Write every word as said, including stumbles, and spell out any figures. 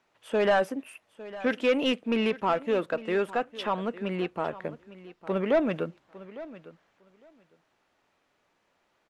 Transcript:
söylersin. Türkiye'nin ilk milli parkı Yozgat'ta. Yozgat Çamlık Milli Parkı. Bunu biliyor muydun? Bunu biliyor muydun?